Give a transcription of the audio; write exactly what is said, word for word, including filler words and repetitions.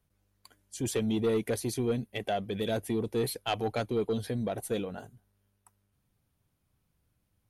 Zuzenbidea ikasi zuen eta bederatzi urtez abokatu egon zen Bartzelonan.